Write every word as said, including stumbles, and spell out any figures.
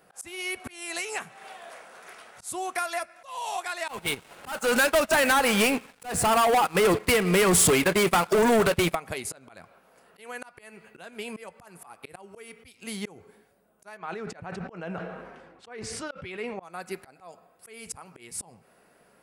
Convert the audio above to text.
四比零啊，输干了，多干了去，他只能够在哪里赢？在沙拉瓦没有电、没有水的地方、乌路的地方可以胜不了，因为那边人民没有办法给他威逼利诱，在马六甲他就不能了，所以四比零，哇，那就感到非常北宋。